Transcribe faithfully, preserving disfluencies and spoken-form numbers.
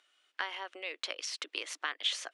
I have no taste to be a Spanish subject.